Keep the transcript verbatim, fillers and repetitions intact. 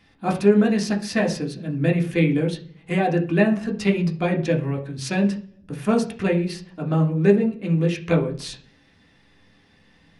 After many successes and many failures, he had at length attained by general consent the first place among living English poets.